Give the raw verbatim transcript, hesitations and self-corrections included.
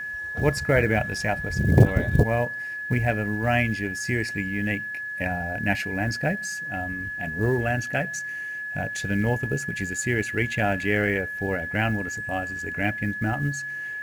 What's great about the southwest of Victoria? Well, we have a range of seriously unique uh, natural landscapes um, and rural landscapes. Uh, to the north of us, which is a serious recharge area for our groundwater supplies, is the Grampians Mountains.